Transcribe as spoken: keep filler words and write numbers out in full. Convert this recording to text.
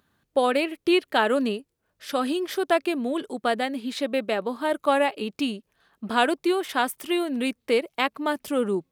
পরেরটির কারণে, সহিংসতাকে মূল উপাদান হিসেবে ব্যবহার করা এটি ভারতীয় শাস্ত্রীয় নৃত্যের একমাত্র রূপ।